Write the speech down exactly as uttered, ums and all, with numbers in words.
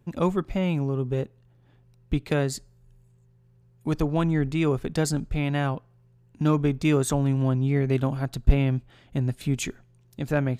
overpaying a little bit, because with a one-year deal, if it doesn't pan out, no big deal. It's only one year. They don't have to pay him in the future, if that makes